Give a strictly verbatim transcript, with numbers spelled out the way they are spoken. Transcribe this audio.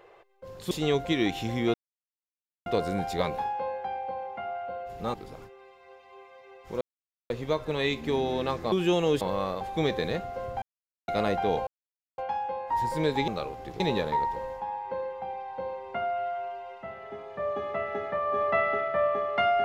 通信に起きる皮膚病とは全然違うんだよ。なんてさ、これは被爆の影響なんか通常のは含めてねいかないと説明できるんだろうっていう懸念じゃないかと。